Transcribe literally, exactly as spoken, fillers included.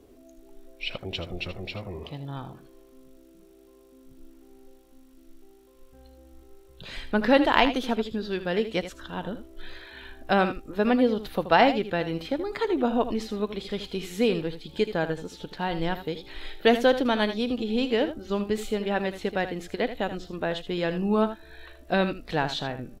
Schaffen, schaffen, schaffen, schaffen. Genau. Man könnte eigentlich, habe ich mir so überlegt, jetzt gerade, ähm, wenn man hier so vorbeigeht bei den Tieren, man kann überhaupt nicht so wirklich richtig sehen durch die Gitter, das ist total nervig. Vielleicht sollte man an jedem Gehege so ein bisschen, wir haben jetzt hier bei den Skelettpferden zum Beispiel ja nur ähm, Glasscheiben.